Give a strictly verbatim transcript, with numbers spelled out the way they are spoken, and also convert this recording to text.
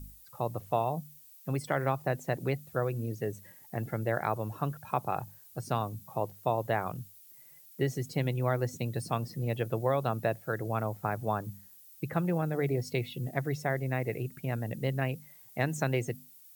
It's called The Fall. And we started off that set with Throwing Muses, and from their album Hunk Papa, a song called Fall Down. This is Tim, and you are listening to Songs from the Edge of the World on Bedford one oh five point one. We come to you on the radio station every Saturday night at eight p.m. and at midnight, and Sundays at